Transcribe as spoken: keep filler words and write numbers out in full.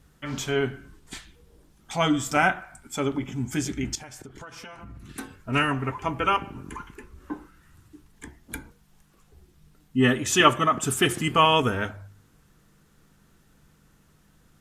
I'm going to close that so that we can physically test the pressure. And now I'm going to pump it up. Yeah, you see I've gone up to fifty bar there.